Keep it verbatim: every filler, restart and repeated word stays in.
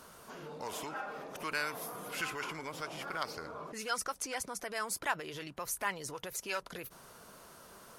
osób, które w przyszłości mogą stracić pracę. Związkowcy jasno stawiają sprawę, jeżeli powstanie złoczewskiej odkrywki.